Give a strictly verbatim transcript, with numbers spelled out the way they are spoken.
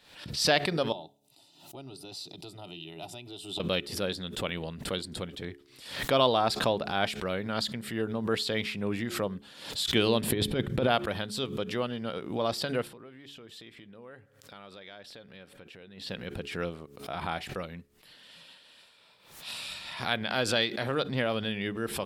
Second of all, when was this? It doesn't have a year. I think this was about two thousand twenty-one, twenty twenty-two. Got a lass called Ash Brown asking for your number, saying she knows you from school on Facebook. Bit apprehensive, but do you want to know? Well, I send her a photo of you, so see if you know her. And I was like, I sent me a picture, and he sent me a picture of a Hash Brown. And as I, I have written here, I'm in an Uber, fuck